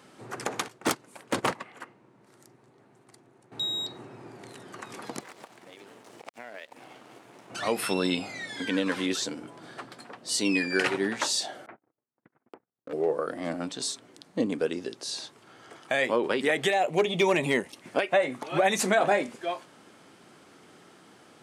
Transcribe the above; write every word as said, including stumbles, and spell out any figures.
All right. Hopefully we can interview some senior graders, or you know, just anybody that's. Hey, whoa, wait. Yeah, get out. What are you doing in here? Hey, hey I need some help. Hey. Let's go.